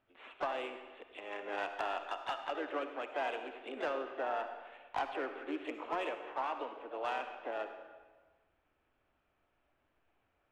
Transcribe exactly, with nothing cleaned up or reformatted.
spice and uh, uh, other drugs like that. And we've seen those uh, after producing quite a problem for the last uh,